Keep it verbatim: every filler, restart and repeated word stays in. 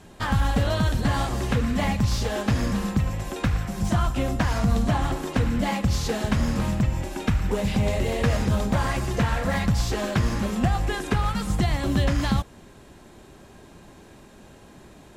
We're headed in the right direction. Nothing's gonna stand in our